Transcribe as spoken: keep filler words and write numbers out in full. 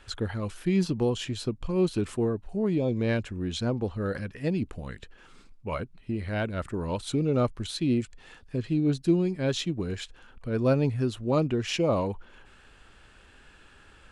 asked her how feasible she supposed it for a poor young man to resemble her at any point. But he had, after all, soon enough perceived that he was doing as she wished by letting his wonder show